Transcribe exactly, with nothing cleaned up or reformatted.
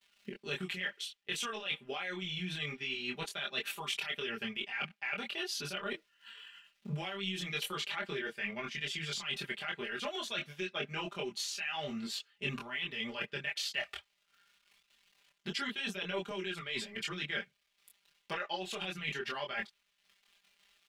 Like, who cares? It's sort of like, why are we using the, what's that, like, first calculator thing? The ab abacus? Is that right? Why are we using this first calculator thing? Why don't you just use a scientific calculator? It's almost like the, like no-code sounds in branding like the next step. The truth is that no-code is amazing. It's really good. But it also has major drawbacks.